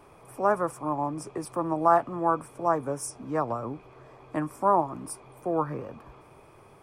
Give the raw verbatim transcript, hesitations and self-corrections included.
Flavifrons is from the Latin word flavus, yellow, and frons, forehead.